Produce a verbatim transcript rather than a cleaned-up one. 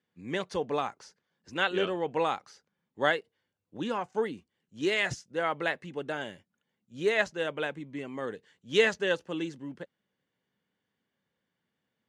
mental blocks. It's not literal yep. blocks, right? We are free. Yes, there are black people dying. Yes, there are black people being murdered. Yes, there's police brutality.